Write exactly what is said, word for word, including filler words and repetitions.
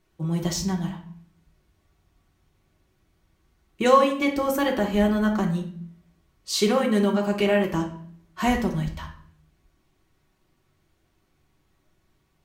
思い出しながら。病院で通された部屋の中に白い布がかけられた隼人がいた。